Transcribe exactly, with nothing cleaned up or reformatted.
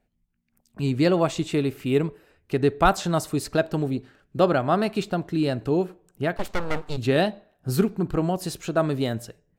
I wielu właścicieli firm, kiedy patrzy na swój sklep, to mówi, dobra, mamy jakichś tam klientów, jakaś tam nam idzie, zróbmy promocję, sprzedamy więcej.